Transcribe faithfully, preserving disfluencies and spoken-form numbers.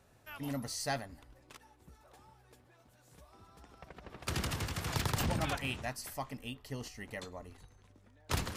Give me number seven. What number eight? That's fucking eight kill streak, everybody.